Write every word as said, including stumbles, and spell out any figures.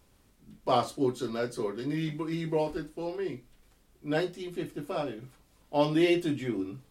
passports and that sort of thing. He, he brought it for me. nineteen fifty-five, on the eighth of June.